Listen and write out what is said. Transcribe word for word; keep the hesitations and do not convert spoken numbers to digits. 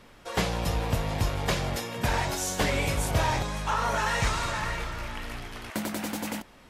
Backstreet's back, alright.